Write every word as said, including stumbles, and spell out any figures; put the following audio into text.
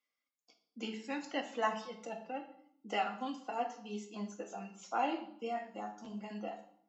Die fünfte flache Etappe der Rundfahrt wies insgesamt zwei Bergwertungen der